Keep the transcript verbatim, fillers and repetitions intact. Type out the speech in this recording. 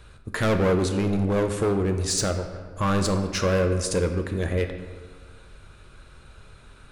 The cowboy was leaning well forward in his saddle, eyes on the trail instead of looking ahead.